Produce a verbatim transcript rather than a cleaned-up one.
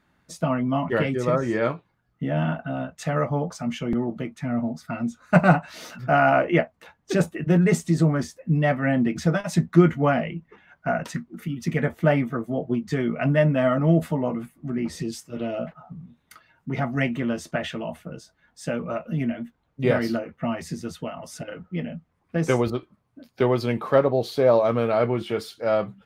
starring Mark Dracula, Gatiss. Yeah. Yeah, uh, Terrorhawks. I'm sure you're all big Terrorhawks fans. uh, yeah, just the list is almost never ending. So that's a good way uh, to, for you to get a flavour of what we do. And then there are an awful lot of releases that are, um, we have regular special offers. So, uh, you know, very yes. low prices as well. So, you know, there was a, there was an incredible sale. I mean, I was just, um,